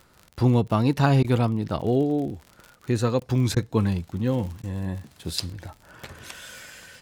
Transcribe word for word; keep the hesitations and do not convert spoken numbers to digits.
붕어빵이 다 해결합니다. 오, 회사가 붕세권에 있군요. 예, 좋습니다.